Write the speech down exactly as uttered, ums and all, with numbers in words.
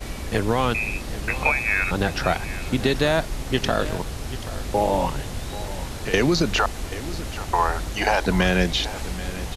and run on that track. You did that, your tires were fine. It was a drive. It was a drive. You had to manage.